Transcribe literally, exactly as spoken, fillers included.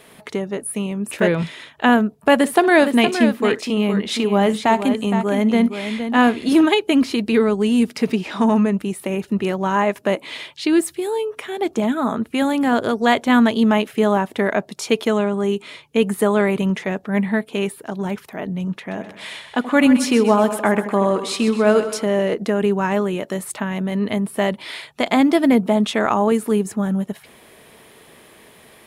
It seems. True. But, um, by the summer of, the nineteen, fourteen, summer of nineteen fourteen, she was she back was in England. Back in England and, and uh, you might think she'd be relieved to be home and be safe and be alive, but she was feeling kind of down, feeling a, a letdown that you might feel after a particularly exhilarating trip, or in her case, a life-threatening trip. According, According to, to Wallach's article, article, she wrote to Dodie Wiley at this time and, and said, "The end of an adventure always leaves one with a